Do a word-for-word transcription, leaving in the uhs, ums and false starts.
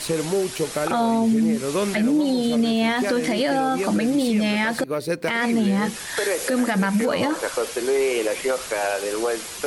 Ờ, bánh mì nè, tôi thấy uh, có bánh mì nè, cơm ăn nè, cơm gà bà bụi á.